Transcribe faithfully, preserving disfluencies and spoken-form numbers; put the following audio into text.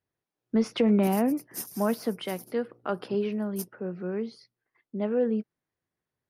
Mister Nairn, more subjective, occasionally perverse, never leaves